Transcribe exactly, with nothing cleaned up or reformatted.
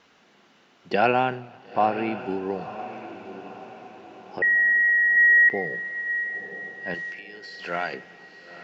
Jalan Pari Burong, Hot Pong, and Peirce Drive.